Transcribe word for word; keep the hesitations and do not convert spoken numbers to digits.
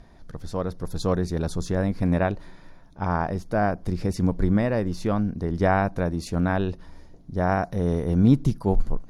profesoras, profesores y a la sociedad en general a esta trigésimo primera edición del ya tradicional, ya eh, mítico, por,